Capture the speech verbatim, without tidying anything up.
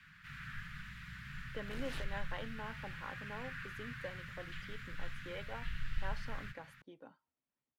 Der Minnesänger Reinmar von Hagenau besingt seine Qualitäten als Jäger, Herrscher und Gastgeber.